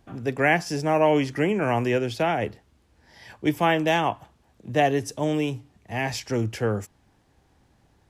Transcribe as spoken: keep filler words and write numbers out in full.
the grass is not always greener on the other side. We find out that it's only AstroTurf.